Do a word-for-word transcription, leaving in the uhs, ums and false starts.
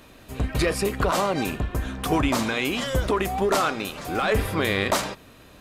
जैसे कहानी, थोड़ी नई थोड़ी पुरानी, लाइफ में